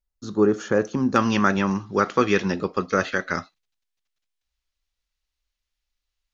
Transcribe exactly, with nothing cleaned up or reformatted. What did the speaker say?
"Z góry wszelkim domniemaniom łatwowiernego Podlasiaka."